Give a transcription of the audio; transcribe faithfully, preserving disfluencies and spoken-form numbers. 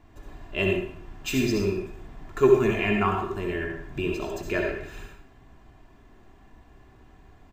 and choosing coplanar and non-coplanar beams altogether.